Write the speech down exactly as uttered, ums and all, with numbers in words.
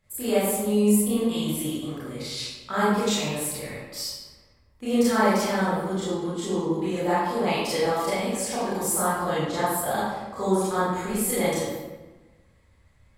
C S News in Easy English. I'm Katrina Stewart. The entire town of Bujul Bujul will be evacuated after ex-tropical cyclone Jasa caused unprecedented